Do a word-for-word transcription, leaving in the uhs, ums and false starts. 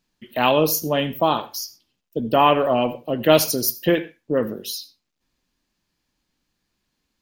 Alice Lane Fox, the daughter of Augustus Pitt Rivers.